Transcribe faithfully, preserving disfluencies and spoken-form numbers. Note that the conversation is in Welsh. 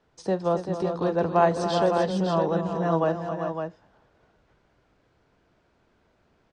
Steddfod yn digwydd ar faes y Sioe Frenhinol yn Llanelwedd.